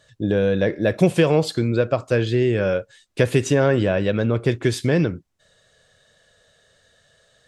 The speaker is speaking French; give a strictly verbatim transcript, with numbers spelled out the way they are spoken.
le- la, la conférence que nous a partagée euh, Cafétien il y a, il y a maintenant quelques semaines.